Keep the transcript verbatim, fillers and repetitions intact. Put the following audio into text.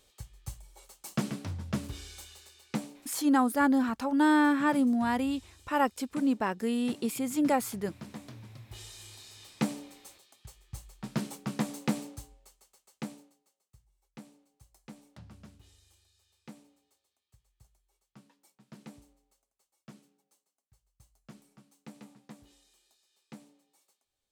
चीनआव जानो हाथावना हारिमुआरि फारागथिफोरनि बागै एसे जिंगा सिदों।